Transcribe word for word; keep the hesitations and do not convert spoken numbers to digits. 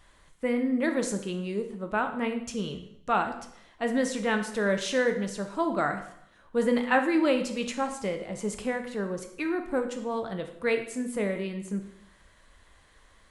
thin, nervous-looking youth of about nineteen, but, as Mister Dempster assured Mister Hogarth, was in every way to be trusted, as his character was irreproachable and of great sincerity and sim-